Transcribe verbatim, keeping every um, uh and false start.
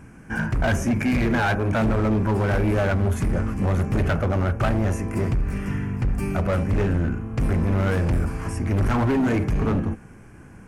Así que nada, contando, hablando un poco de la vida de la música. Vamos a estar tocando en España, así que a partir del veintinueve de enero. Así que nos estamos viendo ahí pronto.